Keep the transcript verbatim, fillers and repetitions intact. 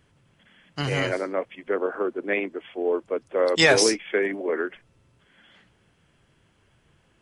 Mm-hmm. And I don't know if you've ever heard the name before, but uh, yes. Billy Fay Woodard.